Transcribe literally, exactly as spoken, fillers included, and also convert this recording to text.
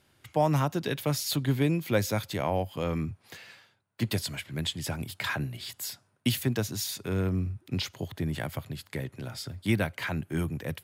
Sporn hattet, etwas zu gewinnen? Vielleicht sagt ihr auch, ähm, gibt ja zum Beispiel Menschen, die sagen, ich kann nichts. Ich finde, das ist ähm, ein Spruch, den ich einfach nicht gelten lasse. Jeder kann irgendetwas.